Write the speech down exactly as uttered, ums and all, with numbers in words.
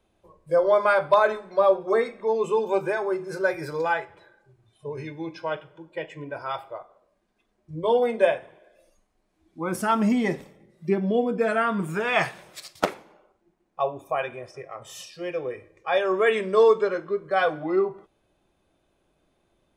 Then when my body, my weight goes over that way, this leg is light. So he will try to put, catch me in the half guard. Knowing that, once I'm here, the moment that I'm there, I will fight against the arm straight away. I already know that a good guy will.